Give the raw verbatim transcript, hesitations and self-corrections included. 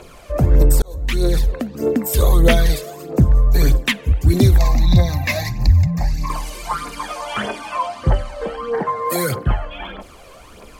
It's so good, it's so right. Yeah. We need one more, right? Yeah.